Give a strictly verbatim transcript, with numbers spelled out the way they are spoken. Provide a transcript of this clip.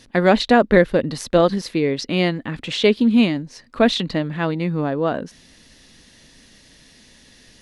I rushed out barefoot and dispelled his fears and, after shaking hands, questioned him how he knew who I was.